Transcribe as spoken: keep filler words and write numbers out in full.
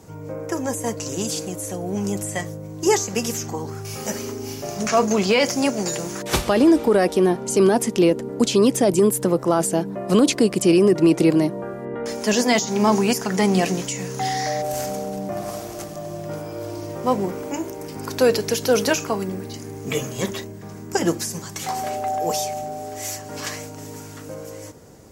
Ты у нас отличница, умница. Ешь и беги в школу. Давай. Бабуль, я это не буду. Полина Куракина, семнадцать лет, ученица одиннадцатого класса, внучка Екатерины Дмитриевны. Ты же знаешь, я не могу есть, когда нервничаю. Бабуль, М? кто это? Ты что, ждешь кого-нибудь? Да нет. Пойду посмотрю. Ой.